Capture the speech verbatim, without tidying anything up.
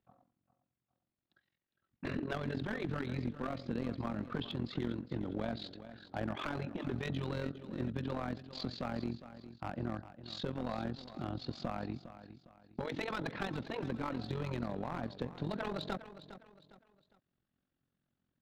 Now, it is very, very easy for us today as modern Christians here in, in the West, uh, in our highly individual, individualized society, uh, in our civilized uh, society, when we think about the kinds of things that God is doing in our lives, to, to look at all the stuff